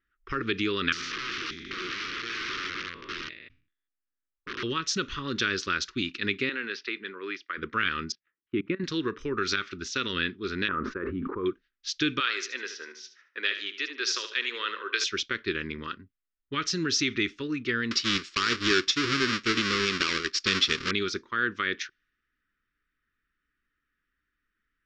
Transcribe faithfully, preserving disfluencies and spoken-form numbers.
part of a deal announced. Watson apologized last week, and again in a statement released by the Browns, he again told reporters after the settlement was announced that he, quote, stood by his innocence, and that he didn't assault anyone or disrespected anyone. Watson received a fully guaranteed five-year, two hundred thirty million dollars extension when he was acquired via